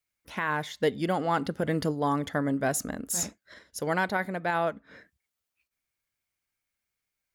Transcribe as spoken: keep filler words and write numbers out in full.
cash that you don't want to put into long-term investments. Right. So we're not talking about